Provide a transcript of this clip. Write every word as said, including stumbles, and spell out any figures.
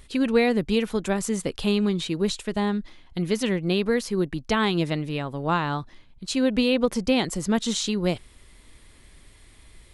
He would wear the beautiful dresses that came when she wished for them, and visit her neighbors who would be dying of envy all the while, and she would be able to dance as much as she wished.